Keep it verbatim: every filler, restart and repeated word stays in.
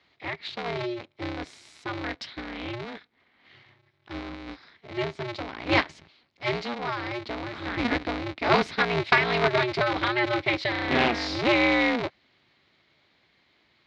actually in the summertime. Um, it is in July, yes. In July, Joe and I are going ghost hunting. Finally, we're going to a haunted location. Yes. Woo!